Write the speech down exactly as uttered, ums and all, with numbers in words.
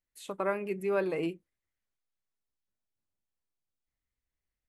الشطرنج دي ولا ايه؟